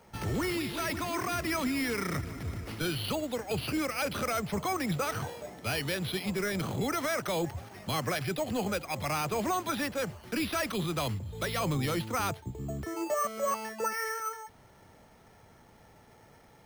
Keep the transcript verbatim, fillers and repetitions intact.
WeCycle Radio hier. De zolder of schuur uitgeruimd voor Koningsdag? Wij wensen iedereen goede verkoop. Maar blijf je toch nog met apparaten of lampen zitten? Recycle ze dan bij jouw Milieustraat.